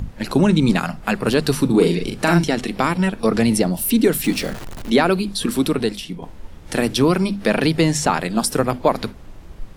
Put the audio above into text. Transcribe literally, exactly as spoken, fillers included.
Nel Comune di Milano, al progetto Foodwave e tanti altri partner, organizziamo Feed Your Future, dialoghi sul futuro del cibo. Tre giorni per ripensare il nostro rapporto